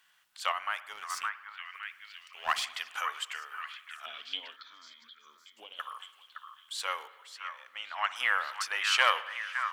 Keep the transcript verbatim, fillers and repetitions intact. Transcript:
So I might go to see the Washington Post or uh, New York Times or whatever. So, I mean, on here, on today's show,